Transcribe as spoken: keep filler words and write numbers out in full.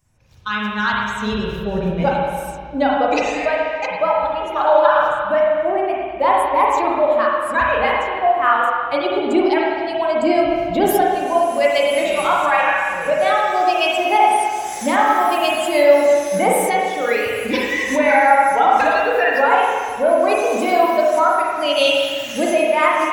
I'm not exceeding forty minutes. But, no, but, but, but let me tell you, but forty minutes, that's, that's your whole house. Right. That's your whole house, and you can do everything you want to do, just like you would with a traditional upright. But now I'm moving into this. Now I'm moving into this century where, well, right, where we can do the carpet cleaning with a vacuum